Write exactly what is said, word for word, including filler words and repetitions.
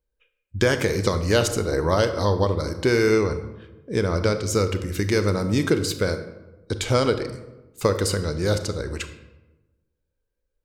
decades on yesterday, right? Oh, what did I do? And, you know, I don't deserve to be forgiven. I mean, you could have spent eternity focusing on yesterday, which